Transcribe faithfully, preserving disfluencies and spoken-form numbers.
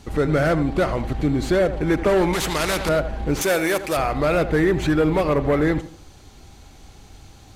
في المهام نتاعهم في التونسيات اللي تو مش معناتها انسان يطلع معناتها يمشي للمغرب ولا يمشي